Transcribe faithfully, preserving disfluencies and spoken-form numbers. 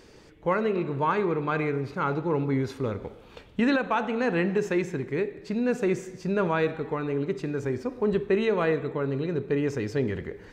குழந்தைங்களுக்கு வாய் ஒரு மாதிரி இருந்துச்சுன்னா அதுக்கும் ரொம்ப யூஸ்ஃபுல்லாக இருக்கும். இதில் பார்த்தீங்கன்னா ரெண்டு சைஸ் இருக்குது. சின்ன சைஸ் சின்ன வாய் இருக்க குழந்தைங்களுக்கு சின்ன சைஸும், கொஞ்சம் பெரிய வாய் இருக்க குழந்தைங்களுக்கு இந்த பெரிய சைஸும் இங்கே இருக்குது.